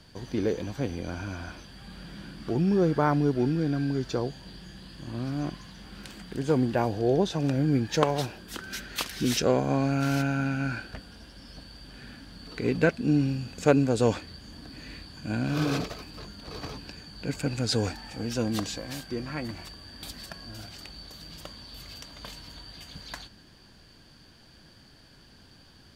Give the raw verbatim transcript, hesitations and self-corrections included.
Tỷ lệ nó phải bốn mươi, ba mươi, bốn mươi, năm mươi chấu. Đó. Bây giờ mình đào hố xong rồi mình cho Mình cho cái đất phân vào rồi. Đó. Đất phân vào rồi. Bây giờ mình sẽ tiến hành